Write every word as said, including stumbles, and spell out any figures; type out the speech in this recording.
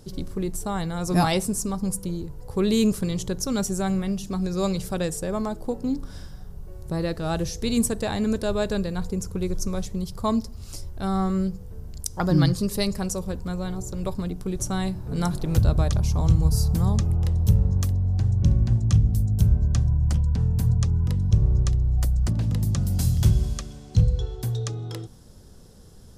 die Polizei. Ne? Also ja. meistens machen es die Kollegen von den Stationen, dass sie sagen, Mensch, mach mir Sorgen, ich fahre da jetzt selber mal gucken. Weil der gerade Spätdienst hat, der eine Mitarbeiter und der Nachtdienstkollege zum Beispiel nicht kommt. Ähm, aber in mhm. manchen Fällen kann es auch halt mal sein, dass dann doch mal die Polizei nach dem Mitarbeiter schauen muss. Ne?